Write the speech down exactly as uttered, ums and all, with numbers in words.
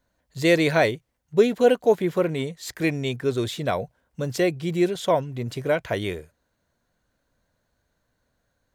जेरैहाय बैफोर कफिफोरनि स्क्रिननि गोजौसिनाव मोनसे गिदिर सम दिन्थिग्रा थायो।